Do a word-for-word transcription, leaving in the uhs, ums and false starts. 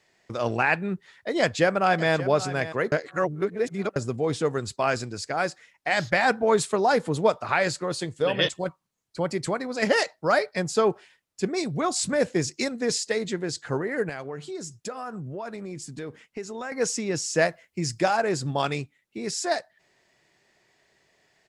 Aladdin, and yeah, Gemini Man Gemini wasn't that Man. great. Girl as the voiceover in Spies in Disguise, and Bad Boys for Life was what the highest grossing film in twenty twenty was a hit, right? And so to me, Will Smith is in this stage of his career now where he has done what he needs to do. His legacy is set. He's got his money. He is set.